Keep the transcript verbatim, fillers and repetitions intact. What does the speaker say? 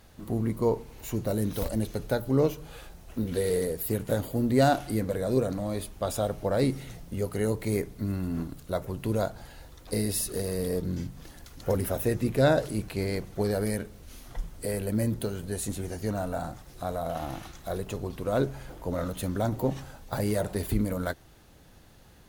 Público su talento en espectáculos de cierta enjundia y envergadura, no es pasar por ahí. Yo creo que mmm, la cultura es eh, polifacética y que puede haber elementos de sensibilización a la, a la, al hecho cultural, como La Noche en Blanco. Hay arte efímero en la